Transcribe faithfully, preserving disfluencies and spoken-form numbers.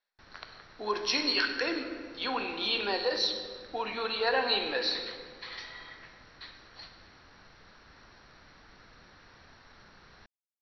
Urǧin yeqqim yiwen n yimalas ur yuri ara yemma-s.